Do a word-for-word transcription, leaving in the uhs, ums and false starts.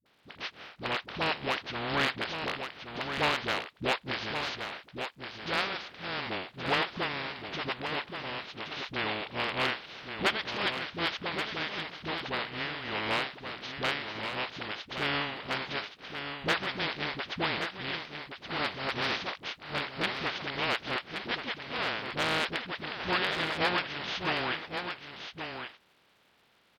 What, what, what drink? What, what drink? Find out. What is it? Find out. What is it? Dallas Campbell, welcome to the Welcome Answer Still. With excitement, let's go and talk about you, your life, space, and Optimus two, and just everything in between. Everything in between. It's such an interesting life. So, if we can, uh, if we can create an origin story, origin story.